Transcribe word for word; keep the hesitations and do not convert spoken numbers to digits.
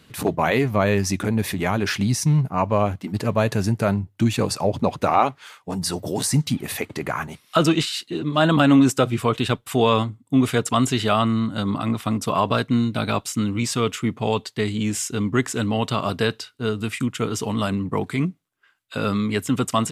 vorbei, weil sie können eine Filiale schließen, aber die Mitarbeiter sind dann durchaus auch noch da und so groß sind die Effekte gar nicht. Also ich, meine Meinung ist da wie folgt, ich habe vor ungefähr zwanzig Jahren ähm, angefangen zu arbeiten, da gab es einen Research Report, der hieß ähm, Bricks and Mortar are dead, uh, the future is online broking. Ähm, jetzt sind wir zwanzig